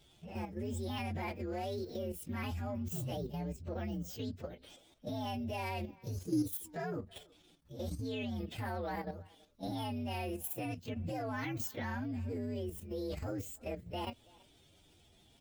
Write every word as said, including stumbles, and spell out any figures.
Uh, Louisiana, by the way, is my home state. I was born in Shreveport. And uh, he spoke here in Colorado. And uh, Senator Bill Armstrong, who is the host of that